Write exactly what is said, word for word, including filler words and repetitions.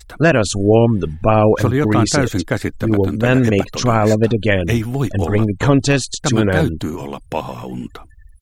Let us warm the bow and grease it. We will then make trial of it again and bring the contest to an end.